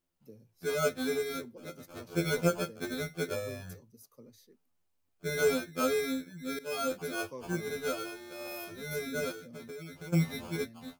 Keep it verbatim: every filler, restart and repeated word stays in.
the one of the scholarships of the weight of the scholarship. As a cover,